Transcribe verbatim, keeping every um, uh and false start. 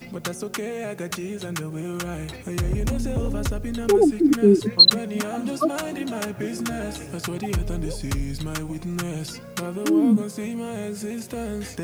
But that's okay, I got G's and the wheel right. Oh yeah, you know say over stopping I'm a sickness. Oh granny, I'm just minding my business. That's why the earth and the sea is my witness. Now the world gon' see my existence.